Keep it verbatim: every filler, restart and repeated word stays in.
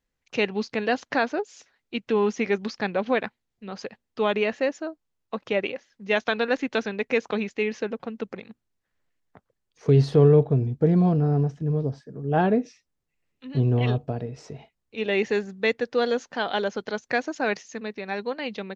que él busque en las casas y tú sigues buscando afuera. No sé, ¿tú harías eso o qué harías? Ya estando en la situación de que escogiste ir solo con tu primo. Fui solo con mi primo, nada más tenemos los celulares Ujú. y no Y, aparece. y le dices, vete tú a las, ca- a las otras casas a ver si se metió en alguna y yo me